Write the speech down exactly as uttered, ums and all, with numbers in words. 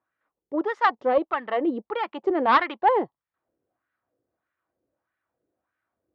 புதுசா ட்ரை பண்றேன்னு இப்படியா கிச்சனை நாரடிப்ப?